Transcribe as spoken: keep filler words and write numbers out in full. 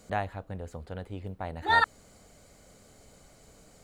ได้ครับงั้นเดี๋ยวส่งเจ้าหน้าที่ขึ้นไปนะครับ